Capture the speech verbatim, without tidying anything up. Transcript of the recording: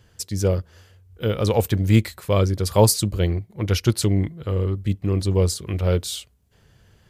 dieser, äh, also auf dem Weg quasi, das rauszubringen, Unterstützung äh, bieten und sowas und halt